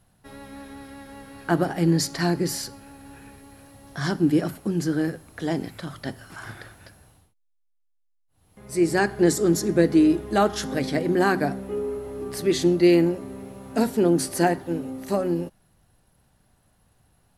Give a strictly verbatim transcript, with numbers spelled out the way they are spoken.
Aber eines Tages haben wir auf unsere kleine Tochter gewartet. Sie sagten es uns über die Lautsprecher im Lager. Zwischen den Öffnungszeiten von